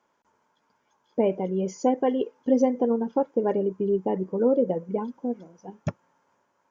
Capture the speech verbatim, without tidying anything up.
Petali e sepali presentano una forte variabilità di colore dal bianco al rosa.